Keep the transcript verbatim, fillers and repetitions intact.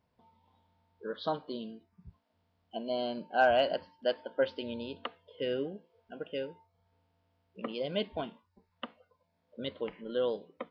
or something. And then, alright, that's that's the first thing you need. Two, number two, you need a midpoint. A midpoint, the little